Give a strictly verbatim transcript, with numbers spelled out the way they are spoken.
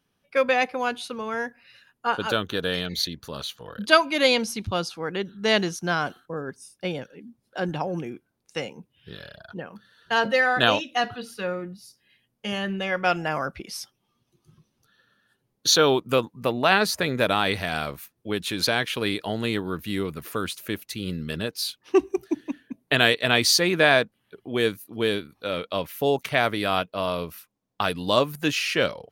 Go back and watch some more. Uh, but don't get A M C Plus for it. Don't get A M C Plus for it. it that is not worth a, a whole new thing. Yeah. No. Uh, there are now, eight episodes, and they're about an hour apiece. So the the last thing that I have, which is actually only a review of the first fifteen minutes, and I and I say that with with a, a full caveat of I love the show.